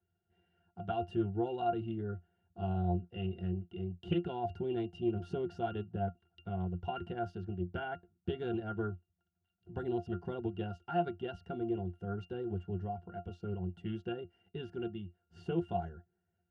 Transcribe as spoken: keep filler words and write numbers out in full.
About to roll out of here um, and, and, and kick off twenty nineteen. I'm so excited that uh, the podcast is going to be back, bigger than ever, bringing on some incredible guests. I have a guest coming in on Thursday, which will drop her episode on Tuesday. It is going to be so fire.